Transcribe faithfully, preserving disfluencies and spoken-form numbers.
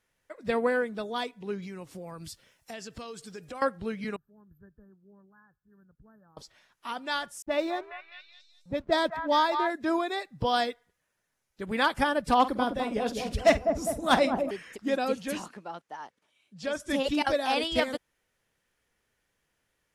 they're wearing the light blue uniforms as opposed to the dark blue uniforms that they wore last year in the playoffs. I'm not saying that that's why they're doing it, but did we not kind of talk, talk about, about that yesterday? It's like, you know, just talk about that. Just, just to keep it out of